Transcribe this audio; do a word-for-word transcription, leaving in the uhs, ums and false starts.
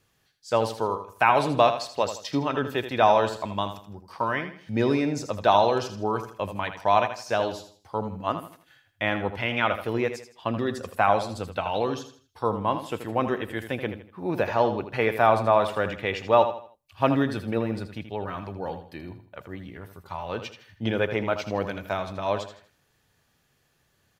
Sells for a thousand bucks plus two hundred fifty dollars a month recurring. Millions of dollars worth of my product sells per month, and we're paying out affiliates hundreds of thousands of dollars per month. So if you're wondering, if you're thinking, who the hell would pay a thousand dollars for education? Well, hundreds of millions of people around the world do every year for college. You know, they pay much more than a thousand dollars.